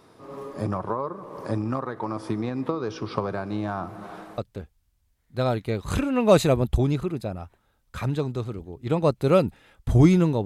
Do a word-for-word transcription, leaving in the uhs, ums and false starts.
En horror, en no reconocimiento de su soberanía. 어때? 내가 이렇게 흐르는 것이라면 돈이 흐르잖아. 감정도 흐르고 이런 것들은 보이는 거